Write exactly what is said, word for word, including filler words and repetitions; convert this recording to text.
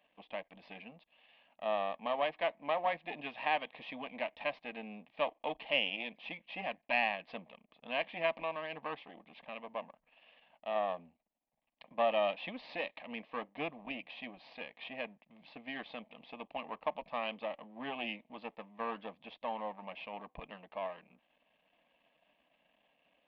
those type of decisions. Uh, my wife got my wife didn't just have it because she went and got tested and felt okay, and she she had bad symptoms, and it actually happened on our anniversary, which is kind of a bummer. Um, but uh, she was sick. I mean, for a good week, she was sick. She had severe symptoms to the point where a couple times I really was at the verge of just throwing her over my shoulder, putting her in the car. And